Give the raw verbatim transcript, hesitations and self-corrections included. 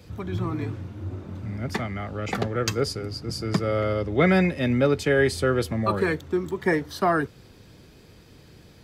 What is on there? That's not Mount Rushmore, whatever this is. This is uh, the Women in Military Service Memorial. Okay, okay, sorry.